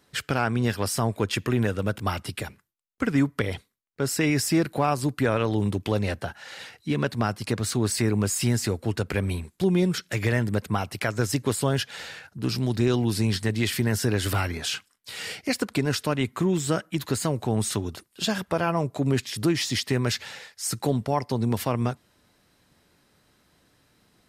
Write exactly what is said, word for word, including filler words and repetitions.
para a minha relação com a disciplina da matemática. Perdi o pé. Passei a ser quase o pior aluno do planeta. E a matemática passou a ser uma ciência oculta para mim. Pelo menos a grande matemática, a das equações, dos modelos e engenharias financeiras várias. Esta pequena história cruza educação com saúde. Já repararam como estes dois sistemas se comportam de uma forma